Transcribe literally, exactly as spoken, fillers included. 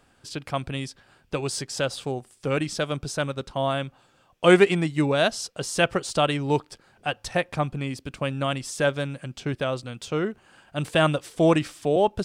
listed companies that was successful thirty-seven percent of the time. Over in the U S, a separate study looked at tech companies between ninety-seven and two thousand two and found that forty-four